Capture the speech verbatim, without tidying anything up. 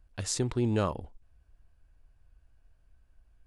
I simply know.